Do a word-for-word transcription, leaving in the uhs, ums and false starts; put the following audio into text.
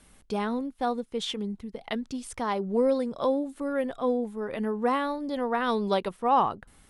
Down fell the fisherman through the empty sky, whirling over and over and around and around like a frog.